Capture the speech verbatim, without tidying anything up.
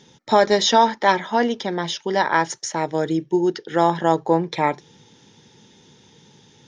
پادشاه در حالی که مشغول اسب سواری بود راه را گم کرد.